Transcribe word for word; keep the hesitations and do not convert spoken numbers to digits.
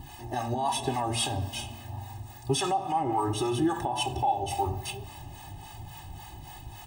and lost in our sins. Those are not my words, those are your Apostle Paul's words.